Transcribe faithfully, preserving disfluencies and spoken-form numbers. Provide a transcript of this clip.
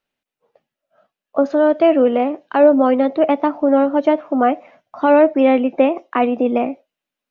ওচৰতে ৰুলে আৰু মইনাটো এটা সোণৰ সঁজাত সুমাই ঘৰৰ পীৰালিতে আঁৰি দিলে।